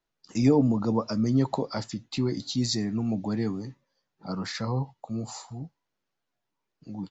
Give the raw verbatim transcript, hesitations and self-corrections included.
Iyo umugabo amenye ko afitiwe icyizere n'umugore we, arushaho kumufungukira.